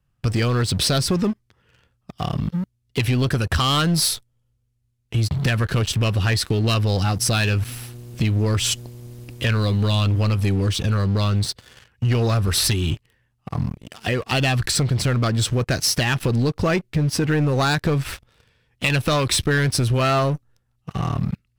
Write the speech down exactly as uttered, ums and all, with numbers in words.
but the owner is obsessed with him. Um, if you look at the cons, he's never coached above the high school level outside of the worst interim run, one of the worst interim runs you'll ever see. Um, I, I'd have some concern about just what that staff would look like, considering the lack of N F L experience as well. Um,